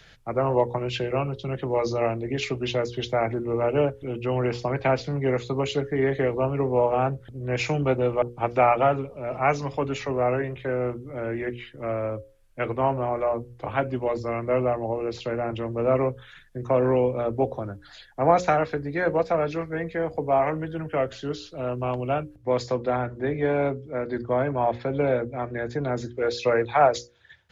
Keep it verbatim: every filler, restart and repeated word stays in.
عدم واکنش ایران میتونه که بازدارندگیش رو بیش از پیش تحلیل ببره. جمهوری اسلامی تصمیم گرفته باشه که یک اقدامی رو واقعا نشون بده و حداقل عزم خودش رو برای اینکه یک اقدام حالا تا حدی بازدارنده رو در مقابل اسرائیل انجام بده رو این کار رو بکنه. اما از طرف دیگه با توجه به اینکه خب به هر حال میدونیم که آکسیوس معمولا بازتاب دهنده دیدگاه محافل امنیتی نزدیک به اسرائیل هست